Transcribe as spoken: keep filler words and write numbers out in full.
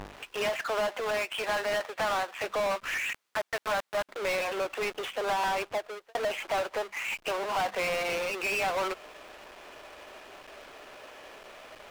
iazko datuekin alderatuta bantzeko atzeko datuak lotu dituztela aipatu dutela, ez eta horten egun bat gehiago